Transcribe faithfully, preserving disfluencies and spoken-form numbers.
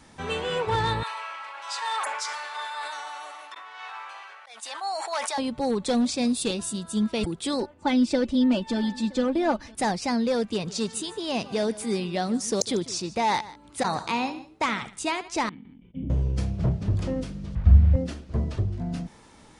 你我惆怅。本节目获教育部终身学习经费补助，欢迎收听每周一至周六早上六点至七点由子荣所主持的早安大家长。